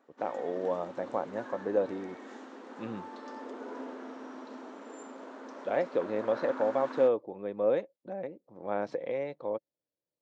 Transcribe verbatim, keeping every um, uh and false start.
tạo uh, tài khoản nhé. Còn bây giờ thì um. đấy, kiểu thế, nó sẽ có voucher của người mới đấy, và sẽ có